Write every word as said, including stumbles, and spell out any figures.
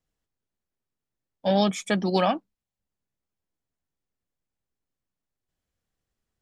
어, 진짜 누구랑?